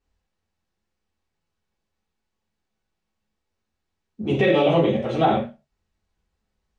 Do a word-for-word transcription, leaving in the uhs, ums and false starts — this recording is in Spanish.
Nintendo de la familia, personal.